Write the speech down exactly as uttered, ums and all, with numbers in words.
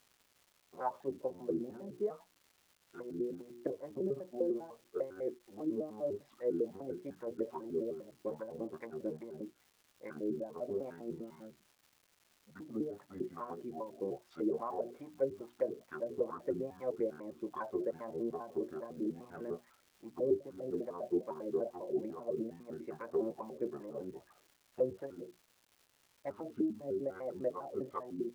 a su conveniencia. Se llamaba Keeper Suspense, cuando hace niño que en su caso tenía dudas, dudas difíciles, y todo este medio de la superioridad obligado a niños siempre tuvo como que primero. Entonces, eso sí me da esa